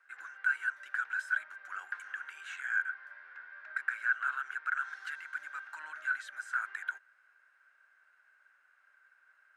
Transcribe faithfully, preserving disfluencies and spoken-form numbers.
Di untayan tiga belas ribu pulau Indonesia, kekayaan alamnya pernah menjadi penyebab kolonialisme saat itu.